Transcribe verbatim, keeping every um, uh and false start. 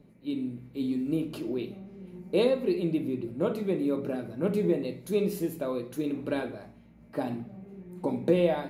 in a unique way. Every individual, not even your brother, not even a twin sister or a twin brother, can compare